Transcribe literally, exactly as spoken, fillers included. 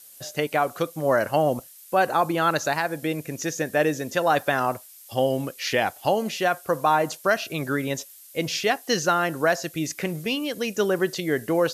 take out, cook more at home. But I'll be honest, I haven't been consistent. That is until I found Home Chef. Home Chef provides fresh ingredients and chef-designed recipes conveniently delivered to your doorstep.